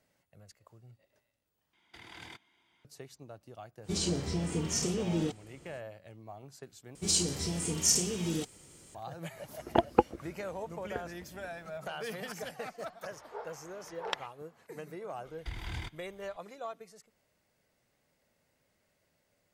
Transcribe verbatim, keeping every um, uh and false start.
at man skal kunne den. Teksten, der er direkte af Monika er mange selv svenske. Meget. Vi kan jo håbe på, at der, ikke svært, i hvert fald. Der er svensker, der, der sidder og siger programmet. Man ved jo aldrig. Men øh, om et lille øjeblik, så skal